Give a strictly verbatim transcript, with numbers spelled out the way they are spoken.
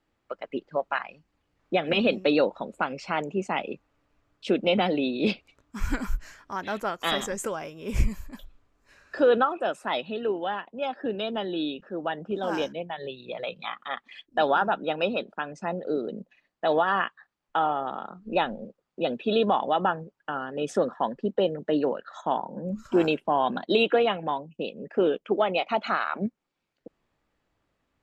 ปกติทั่วไปยังไม่เห็นประโยชน์ของฟังก์ชันที่ใส่ชุดเนตรนารีอ๋อนอกจากใส่สวยๆอย่างงี้คือนอกจากใส่ให้รู้ว่าเนี่ยคือเนตรนารีคือวันที่เราเรียนเนตรนารีอะไรเงี้ยอ่ะแต่ว่าแบบยังไม่เห็นฟังก์ชันอื่นแต่ว่าเอ่ออย่างอย่างที่ลี่บอกว่าบางเอ่อในส่วนของที่เป็นประโยชน์ของยูนิฟอร์มอ่ะลี่ก็ยังมองเห็นคือทุกวันเนี้ยถ้าถาม